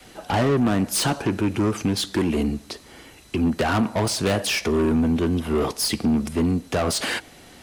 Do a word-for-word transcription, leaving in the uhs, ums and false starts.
all mein Zappelbedürfnis gelinnt, im Darm auswärts strömenden würzigen Wind aus